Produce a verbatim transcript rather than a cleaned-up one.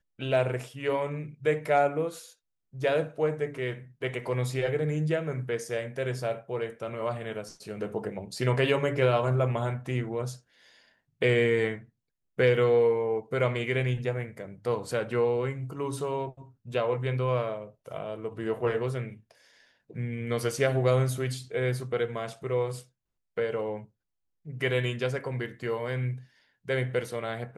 La región de Kalos, ya después de que, de que conocí a Greninja, me empecé a interesar por esta nueva generación de Pokémon, sino que yo me quedaba en las más antiguas. Eh, pero, pero a mí Greninja me encantó. O sea, yo incluso, ya volviendo a, a los videojuegos, en, no sé si has jugado en Switch eh, Super Smash Bros., pero Greninja se convirtió en de mis personajes